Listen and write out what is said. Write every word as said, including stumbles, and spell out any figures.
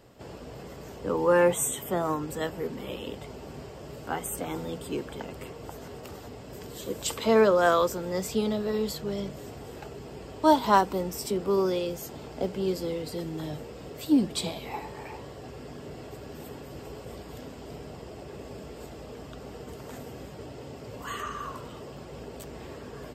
The Worst Films Ever Made by Stanley Kubrick, which parallels in this universe with what happens to bullies, abusers in the future.